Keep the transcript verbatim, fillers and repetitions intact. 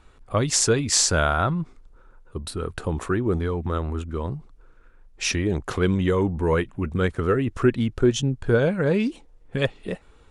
"I say, Sam," observed Humphrey when the old man was gone, "she and Clym Yeobright would make a very pretty pigeon pair, eh?"